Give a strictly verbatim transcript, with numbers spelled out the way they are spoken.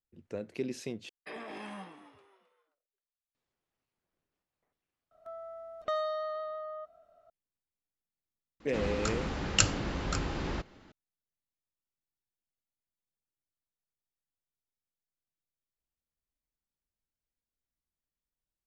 Tanto que ele sentiu. É.